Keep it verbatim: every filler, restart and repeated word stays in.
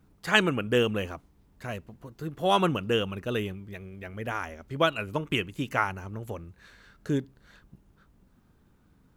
ใช่มันเหมือนเดิมเลยครับใช่เพราะว่ามันเหมือนเดิมมันก็เลยยังยังยังไม่ได้ครับพี่ว่าอาจจะต้องเปลี่ยนวิธีการนะครับน้องฝนคือ